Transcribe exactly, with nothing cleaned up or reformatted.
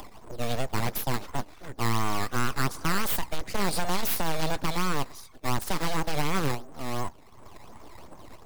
de correction. Euh, en, en France, et puis en jeunesse, il y a notamment euh, Ferrailleur de l'air, euh,